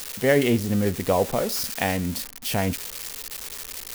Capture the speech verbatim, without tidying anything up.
Very easy to move the goalposts and change.